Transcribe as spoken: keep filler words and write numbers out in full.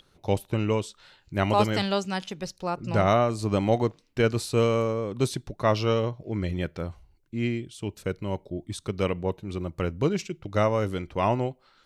костен лос. Няма костен да ме... лос значи безплатно. Да, за да могат те да, са, да си покажа уменията. И съответно, ако искат да работим за напред бъдеще, тогава евентуално